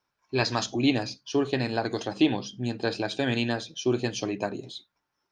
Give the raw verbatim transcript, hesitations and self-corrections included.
Las masculinas surgen en largos racimos, mientras las femeninas surgen solitarias.